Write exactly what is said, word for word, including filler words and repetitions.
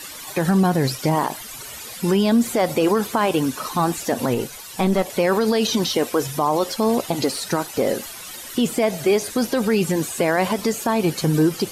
After her mother's death, Liam said they were fighting constantly and that their relationship was volatile and destructive. He said this was the reason Sarah had decided to move to